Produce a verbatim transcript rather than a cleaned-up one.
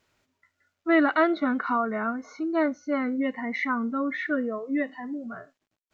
为了安全考量，新干线月台上都设有月台幕门。